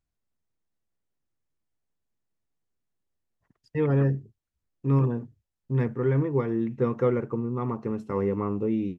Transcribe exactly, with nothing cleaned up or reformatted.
Sí, vale. No, no, no hay problema. Igual tengo que hablar con mi mamá que me estaba llamando y